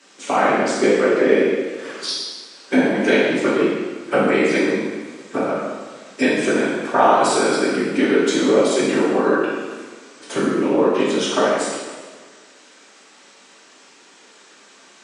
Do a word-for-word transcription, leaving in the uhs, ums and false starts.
Fine, that's good for a day. And thank you for the amazing, uh, infinite promises that you've given to us in your word through the Lord Jesus Christ.